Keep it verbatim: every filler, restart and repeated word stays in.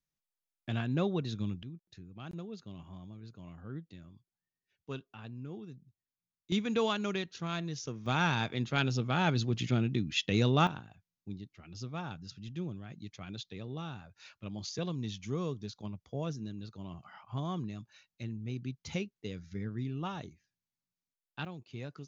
And I know what it's going to do to them. I know it's going to harm them. It's going to hurt them. But I know that even though I know they're trying to survive, and trying to survive is what you're trying to do. Stay alive when you're trying to survive. That's what you're doing, right? You're trying to stay alive. But I'm going to sell them this drug that's going to poison them, that's going to harm them, and maybe take their very life. I don't care, because